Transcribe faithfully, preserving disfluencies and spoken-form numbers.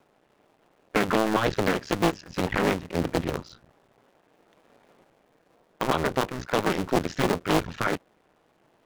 Their goal mightily exhibits its inherent individuals. Among the topics covered include the state of play for fighting,